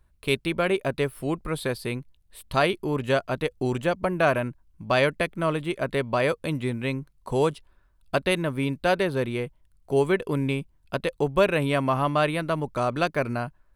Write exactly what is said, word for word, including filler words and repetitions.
ਖੇਤੀਬਾੜੀ ਅਤੇ food processing, ਸਥਾਈ ਊਰਜਾ ਅਤੇ ਊਰਜਾ ਭੰਡਾਰਨ, ਬਾਇਓਟੈਕਨੋਲੋਜੀ ਅਤੇ ਬਾਇਓਇੰਜੀਨੀਅਰਿੰਗ, ਖੋਜ ਅਤੇ ਨਵੀਨਤਾ ਦੇ ਜ਼ਰੀਏ ਕੋਵਿਡ ਉੱਨੀ ਅਤੇ ਉੱਭਰ ਰਹੀਆਂ ਮਹਾਮਾਰੀਆਂ ਦਾ ਮੁਕਾਬਲਾ ਕਰਨਾ